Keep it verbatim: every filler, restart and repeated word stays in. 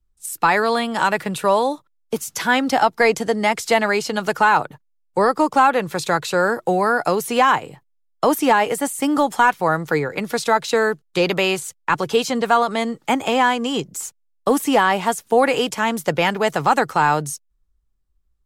Spiraling out of control? It's time to upgrade to the next generation of the cloud. Oracle Cloud Infrastructure, or O C I. O C I is a single platform for your infrastructure, database, application development, and A I needs. O C I has four to eight times the bandwidth of other clouds